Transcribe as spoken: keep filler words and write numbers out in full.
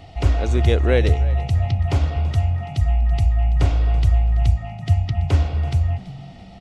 as we get ready.